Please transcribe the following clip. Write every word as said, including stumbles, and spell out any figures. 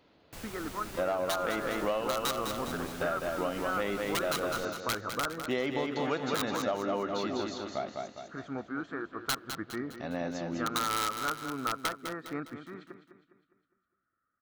that our faith grows, that growing faith let us be able to witness our Lord Jesus Christ. And as we